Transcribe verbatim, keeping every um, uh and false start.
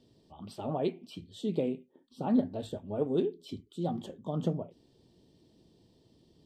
南省委前書記、省人大常委會前主任徐江聰為